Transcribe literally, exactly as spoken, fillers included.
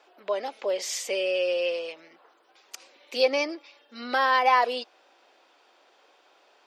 bueno, pues eh, tienen maravillosos